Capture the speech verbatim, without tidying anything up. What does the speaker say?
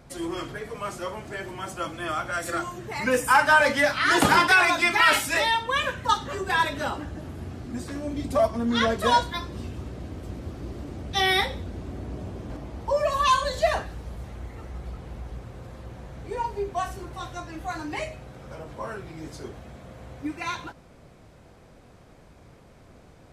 Two hundred. Pay for my stuff. I'm paying for my stuff now. I gotta get out. Miss, I gotta get. Miss, I gotta get my shit. Man, where the fuck you gotta go? Miss, you won't be talking to me I'm like talking, that. And who the hell is you? You don't be busting the fuck up in front of me. I got a party to get to. You got.